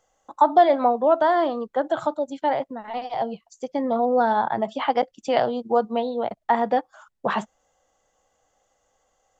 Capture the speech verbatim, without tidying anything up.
تقبل الموضوع ده. يعني بجد الخطوة دي فرقت معايا قوي. حسيت ان هو انا في حاجات كتير قوي جوه دماغي بقت اهدى، وحسيت